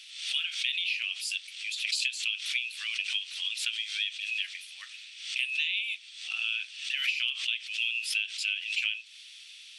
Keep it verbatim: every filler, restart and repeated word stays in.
A lot of many shops that used to exist on Queens Road in Hong Kong, some of you may have been there before, and they, uh, they're a shop like the ones that uh, in China.